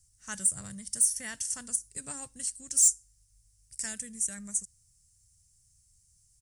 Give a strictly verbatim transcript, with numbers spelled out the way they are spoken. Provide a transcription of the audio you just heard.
hat es aber nicht. Das Pferd fand das überhaupt nicht gut. Ich kann natürlich nicht sagen, was es